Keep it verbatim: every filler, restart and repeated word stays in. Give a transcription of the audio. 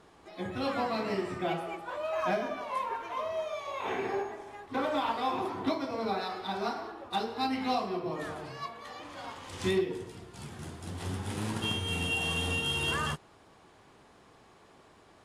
Entrou pra Manesca. Dove vanno? Come dove vai? Alla, al manicomio poi. Sì.